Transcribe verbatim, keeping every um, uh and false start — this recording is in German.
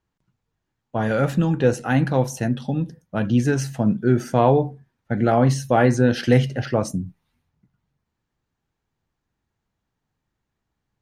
Bei Eröffnung des Einkaufszentrums war dieses von ÖV vergleichsweise schlecht erschlossen.